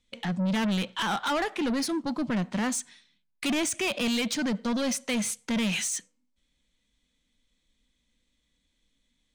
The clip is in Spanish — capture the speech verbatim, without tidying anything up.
admirable. Ahora que lo ves un poco para atrás, ¿crees que el hecho de todo este estrés